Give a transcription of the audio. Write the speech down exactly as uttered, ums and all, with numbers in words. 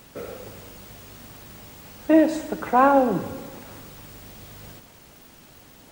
This, the crown.